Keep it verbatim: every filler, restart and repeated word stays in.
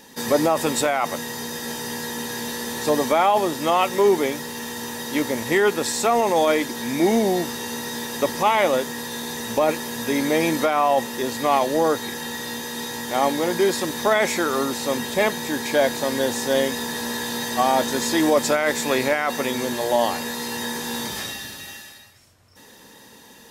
but nothing's happened. So the valve is not moving. You can hear the solenoid move the pilot, but the main valve is not working. Now I'm going to do some pressure or some temperature checks on this thing uh, to see what's actually happening in the line.